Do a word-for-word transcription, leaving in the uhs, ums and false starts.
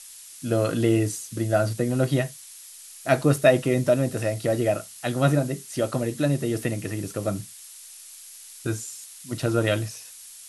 lo, les brindaban su tecnología a costa de que eventualmente sabían que iba a llegar algo más grande, se iba a comer el planeta y ellos tenían que seguir escapando. Entonces, muchas variables.